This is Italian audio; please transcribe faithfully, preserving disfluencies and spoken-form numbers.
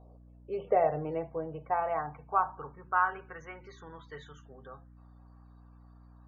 Il termine può indicare anche quattro o più pali presenti su uno stesso scudo.